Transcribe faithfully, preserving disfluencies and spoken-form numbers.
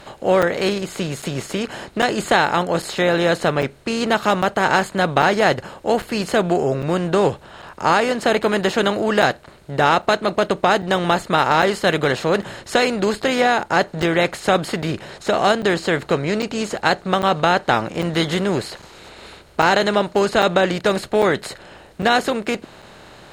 or A C C C na isa ang Australia sa may pinakamataas na bayad o fee sa buong mundo. Ayon sa rekomendasyon ng ulat, dapat magpatupad ng mas maayos na regulasyon sa industriya at direct subsidy sa underserved communities at mga batang indigenous. Para naman po sa balitang sports, nasungkit